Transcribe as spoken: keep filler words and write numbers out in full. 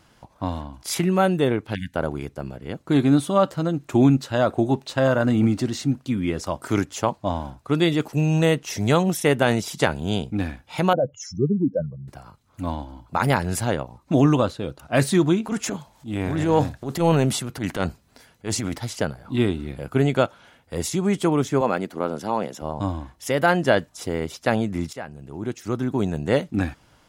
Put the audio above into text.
어. 칠만 대를 팔겠다라고 얘기했단 말이에요. 그 얘기는 소나타는 좋은 차야, 고급 차야라는 이미지를 심기 위해서. 그렇죠. 어. 그런데 이제 국내 중형 세단 시장이 네. 해마다 줄어들고 있다는 겁니다. 어. 많이 안 사요. 뭐 어디로 갔어요? 다 에스유브이? 그렇죠. 예. 우리 저 오태원 엠씨부터 일단 에스유브이 타시잖아요. 예, 예. 그러니까 에스유브이 쪽으로 수요가 많이 돌아선 상황에서 어. 세단 자체 시장이 늘지 않는데 오히려 줄어들고 있는데 네.